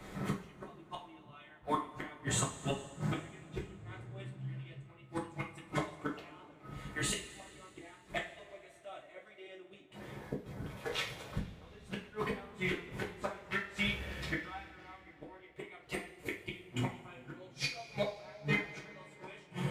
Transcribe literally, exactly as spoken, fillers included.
You probably call me a liar or you found yourself full. But you're getting two pathways, you're going to get twenty-four to twenty-six miles per gallon. You're saving money on gas and you look like a stud every day of the week. Listen through counts, you're inside the rear seat, you're driving around, you're bored, you pick up ten, fifteen, twenty-five girls, shove them all back there.